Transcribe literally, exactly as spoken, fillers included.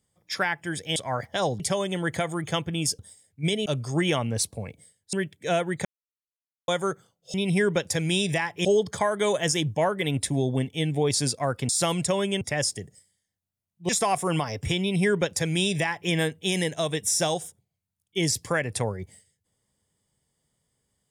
tractors and are held. Towing and recovery companies, many agree on this point. Uh, recovery, however, in here, but to me, that is hold cargo as a bargaining tool when invoices are con- some towing and tested. Just offering my opinion here, but to me, that in a, in and of itself is predatory.